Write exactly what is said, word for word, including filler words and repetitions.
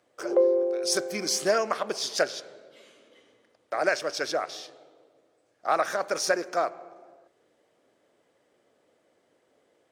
ستين سنة وما حبتش تشجع. علاش ما تشجعش؟ على خاطر سرقات.